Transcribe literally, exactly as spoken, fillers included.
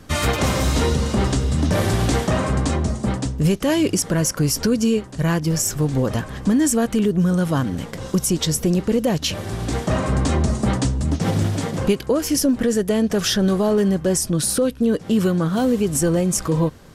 Вітаю із празької студії Радіо Свобода. Мене звати Людмила Ванник. У цій частині передачі. Під Офісом президента вшанували Небесну Сотню і вимагали від Зеленського